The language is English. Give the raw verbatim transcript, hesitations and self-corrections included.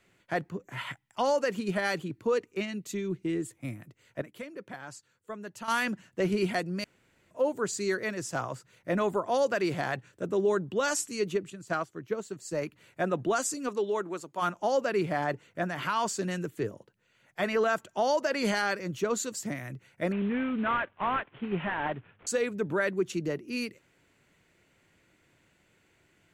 had put, all that he had, he put into his hand. And it came to pass from the time that he had made overseer in his house and over all that he had, that the Lord blessed the Egyptian's house for Joseph's sake. And the blessing of the Lord was upon all that he had in the house and in the field. And he left all that he had in Joseph's hand, and he knew not aught he had, save the bread which he did eat.